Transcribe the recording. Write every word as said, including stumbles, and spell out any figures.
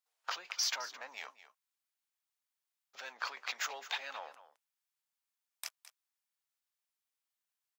Click Start menu. Then click Control Panel.